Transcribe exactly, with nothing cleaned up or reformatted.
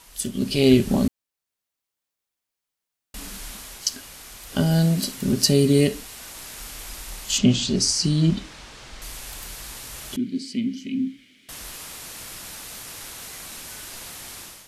duplicate it one, and rotate it, change the seed, do the same thing.